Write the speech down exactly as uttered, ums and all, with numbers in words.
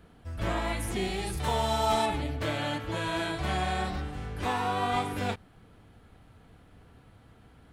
Christ is born in Bethlehem.